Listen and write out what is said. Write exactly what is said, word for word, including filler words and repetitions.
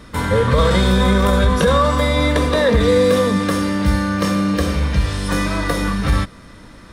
Hey, money, you wanna tell me today?